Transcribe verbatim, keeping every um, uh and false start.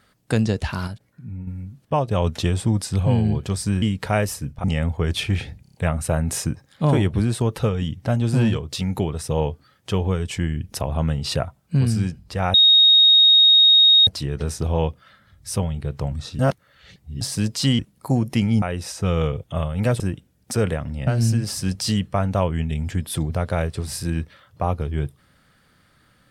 跟着他。嗯，报屌结束之后、嗯、我就是一开始年回去两三次、哦、就也不是说特意，但就是有经过的时候就会去找他们一下、嗯、或是佳节的时候送一个东西。那实际固定拍摄呃，应该是这两年、嗯、但是实际搬到云林去住大概就是八个月。